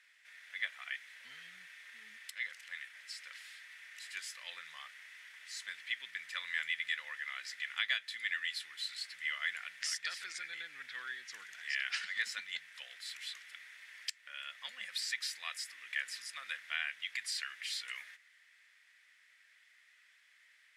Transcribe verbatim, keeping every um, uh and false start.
I got hide. Mm-hmm. I got plenty of that stuff. It's just all in my... Smith, people have been telling me I need to get organized again. I got too many resources to be... I, I, I Stuff guess isn't an inventory, it's organized. Yeah, I guess I need vaults or something. Uh, I only have six slots to look at, so it's not that bad. You could search, so...